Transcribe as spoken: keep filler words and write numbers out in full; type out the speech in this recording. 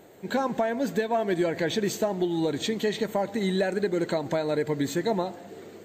Kampanyamız devam ediyor arkadaşlar İstanbullular için. Keşke farklı illerde de böyle kampanyalar yapabilsek ama